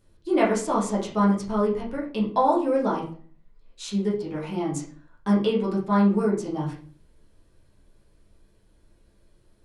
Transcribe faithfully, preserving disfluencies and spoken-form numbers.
You never saw such bonnets, Polly Pepper, in all your life. She lifted her hands, unable to find words enough.